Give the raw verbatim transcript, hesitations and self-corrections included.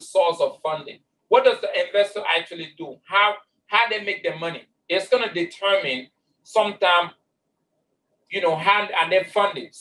source of funding. What does the investor actually do? How, how they make their money? It's going to determine sometime, you know, how are they funded.